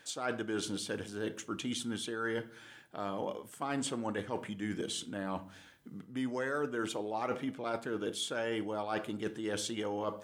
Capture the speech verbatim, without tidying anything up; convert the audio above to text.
side the business that has expertise in this area, uh, find someone to help you do this. Now, beware, there's a lot of people out there that say, well, I can get the S E O up